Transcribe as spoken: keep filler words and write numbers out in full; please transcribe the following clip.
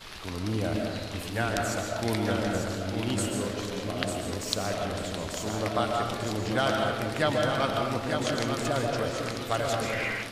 economia, di finanza, con il ministro, i messaggi sono una parte che potremo girare, ma tentiamo tra l'altro un'occasione iniziale, cioè fare ascoltare.